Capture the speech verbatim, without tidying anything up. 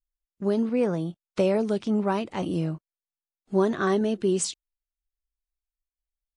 when really, they are looking right at you. one I may be